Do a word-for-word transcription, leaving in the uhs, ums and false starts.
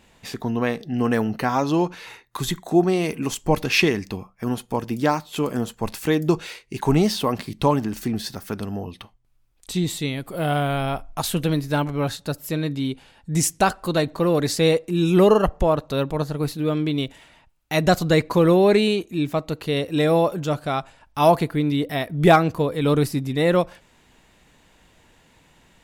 secondo me non è un caso, così come lo sport scelto, è uno sport di ghiaccio, è uno sport freddo e con esso anche i toni del film si raffreddano molto. Sì, sì, uh, assolutamente danno proprio la situazione di distacco dai colori. Se il loro rapporto, il rapporto tra questi due bambini è dato dai colori, il fatto che Leo gioca a hockey, quindi è bianco e loro vestiti di nero,